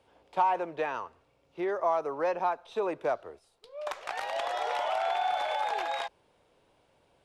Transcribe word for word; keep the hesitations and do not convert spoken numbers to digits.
tie them down. Here are the Red Hot Chili Peppers.